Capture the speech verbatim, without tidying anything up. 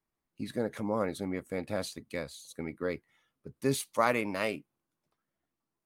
He's going to come on. He's going to be a fantastic guest. It's going to be great. But this Friday night,